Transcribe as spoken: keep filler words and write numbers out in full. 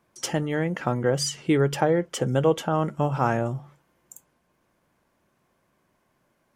Tenure in Congress, he retired to Middletown, Ohio.